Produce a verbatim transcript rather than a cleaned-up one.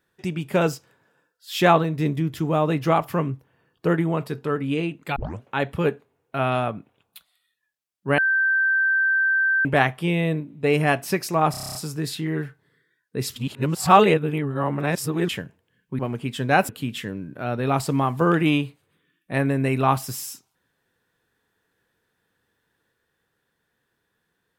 because Sheldon didn't do too well. They dropped from thirty-one to thirty-eight. I put um, back in. They had six losses this year. They speak them solid. They romanized the Kitchen. We won Kitchen. That's a Kitchen. Uh, they lost to Montverde, and then they lost to